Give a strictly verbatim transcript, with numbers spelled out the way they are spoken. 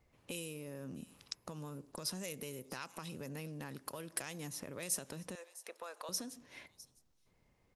eh, como cosas de, de, de tapas y venden alcohol, caña, cerveza, todo este tipo de cosas.